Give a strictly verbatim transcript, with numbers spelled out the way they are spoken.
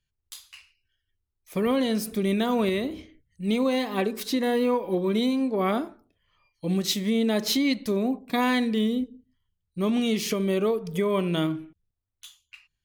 Florence Turinawe niwe arikukirayo oburingwa omu kibiina kyaitu kandi n'omu ishomero ryona.